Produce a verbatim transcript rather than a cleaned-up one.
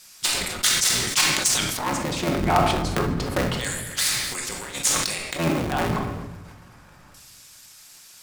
Fast sharing options for different carriers with the Orient Update.